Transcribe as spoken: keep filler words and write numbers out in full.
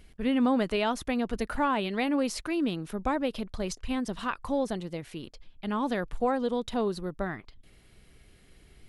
But in a moment they all sprang up with a cry and ran away screaming, for Barbaik had placed pans of hot coals under their feet, and all their poor little toes were burnt.